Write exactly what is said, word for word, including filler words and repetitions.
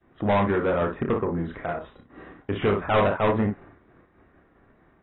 longer than our typical newscast. It shows how the housing